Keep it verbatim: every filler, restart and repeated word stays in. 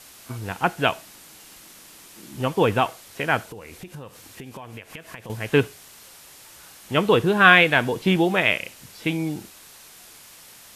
là Ất Dậu. Nhóm tuổi Dậu sẽ là tuổi thích hợp sinh con đẹp nhất hai không hai tư. Nhóm tuổi thứ hai là bộ chi bố mẹ sinh